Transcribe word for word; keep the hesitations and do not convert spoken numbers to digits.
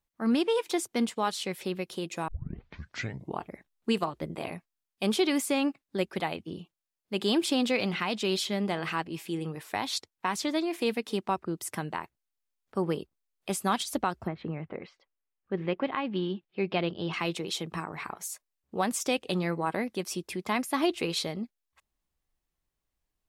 Or maybe you've just binge-watched your favorite K-drama to drink water. We've all been there. Introducing Liquid I V, the game changer in hydration that'll have you feeling refreshed faster than your favorite K-pop group's comeback. But wait, it's not just about quenching your thirst. With Liquid I V, you're getting a hydration powerhouse. One stick in your water gives you two times the hydration,